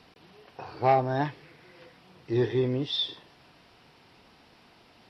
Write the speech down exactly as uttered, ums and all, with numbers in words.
Ramin et Rémus